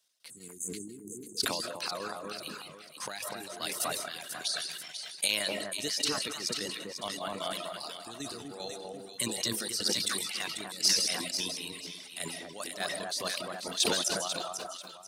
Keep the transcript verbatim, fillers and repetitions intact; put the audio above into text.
It's called The Power of Money, Crafting Life Matters. And this topic has been on my mind a lot, really the role and the differences between happiness and meaning and what that looks like in our lives.